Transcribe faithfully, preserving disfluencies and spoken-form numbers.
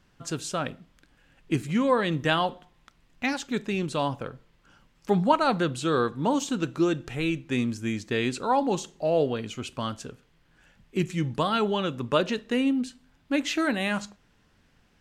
of sight. If you are in doubt, ask your theme's author. From what I've observed, most of the good paid themes these days are almost always responsive. If you buy one of the budget themes, make sure and ask